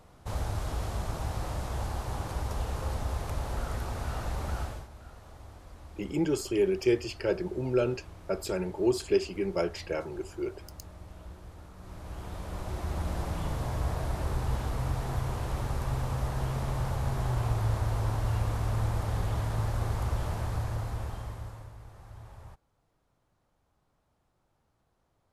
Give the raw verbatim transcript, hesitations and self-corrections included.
Die industrielle Tätigkeit im Umland hat zu einem großflächigen Waldsterben geführt.